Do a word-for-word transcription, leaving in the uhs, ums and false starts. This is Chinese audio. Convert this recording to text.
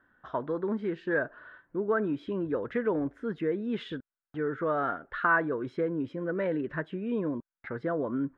好多东西是，如果女性有这种自觉意识，就是说她有一些女性的魅力，她去运用。首先我们